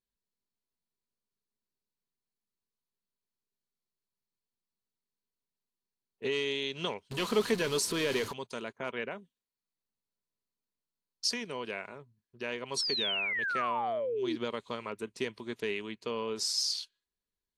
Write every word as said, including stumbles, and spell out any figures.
Eh, no, yo creo que ya no estudiaría como tal la carrera. Sí, no, ya, ya digamos que ya me quedaba muy berraco además del tiempo que te digo y todo es.